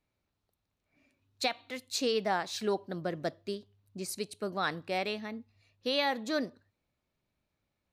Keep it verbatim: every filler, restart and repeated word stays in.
chapter छे का श्लोक नंबर बत्ती, जिस विच भगवान कह रहे हैं, हे अर्जुन